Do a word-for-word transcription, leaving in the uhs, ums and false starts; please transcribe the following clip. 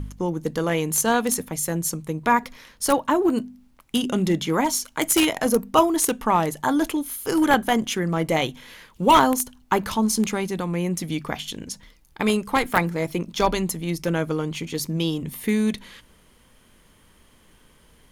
with the delay in service if I send something back, so I wouldn't eat under duress. I'd see it as a bonus surprise, a little food adventure in my day, whilst I concentrated on my interview questions. I mean, quite frankly, I think job interviews done over lunch are just mean. Food